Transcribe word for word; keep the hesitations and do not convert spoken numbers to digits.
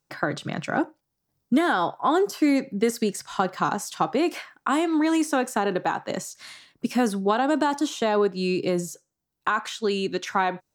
courage mantra. Now, on to this week's podcast topic. I am really so excited about this because what I'm about to share with you is actually the tribe